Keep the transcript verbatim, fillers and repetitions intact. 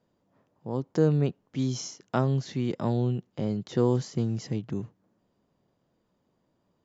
Walter Makepeace Ang Swee Aun and Choor Singh Sidhu